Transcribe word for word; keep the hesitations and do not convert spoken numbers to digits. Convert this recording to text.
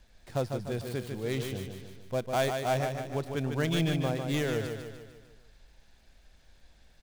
because of this situation. But I, I have, what's been ringing in my ears